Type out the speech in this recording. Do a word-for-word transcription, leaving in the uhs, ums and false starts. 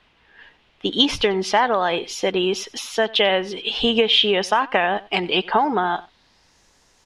The eastern satellite cities such as Higashiosaka and Ikoma